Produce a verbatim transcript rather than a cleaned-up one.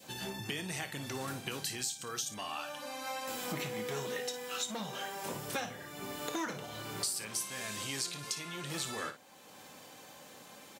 Ben Heckendorn built his first mod. We can rebuild it. Smaller, better, portable. Since then, he has continued his work.